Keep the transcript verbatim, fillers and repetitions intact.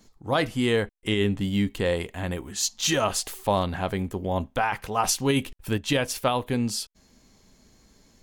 right here in the U K, and it was just fun having the one back last week for the Jets Falcons.